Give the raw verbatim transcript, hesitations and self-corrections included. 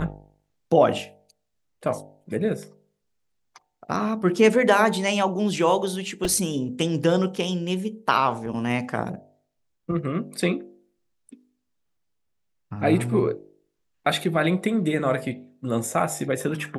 Pode. Então, beleza. Ah, porque é verdade, né? Em alguns jogos do tipo assim, tem dano que é inevitável, né, cara? Uhum, sim. Aí, Ah, tipo, acho que vale entender na hora que lançar se vai ser do tipo,